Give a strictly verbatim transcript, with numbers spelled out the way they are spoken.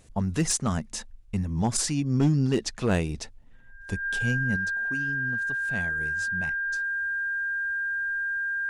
On this night, in a mossy, moonlit glade, the king and queen of the fairies met.